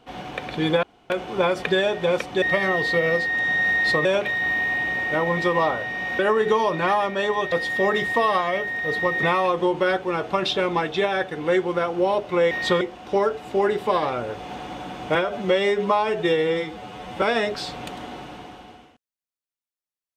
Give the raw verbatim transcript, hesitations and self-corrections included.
See that? That's dead. That's dead. Panel says. So that that one's alive. There we go. Now I'm able. That's forty-five. That's what. Now I'll go back when I punch down my jack and label that wall plate. So port forty-five. That made my day. Thanks.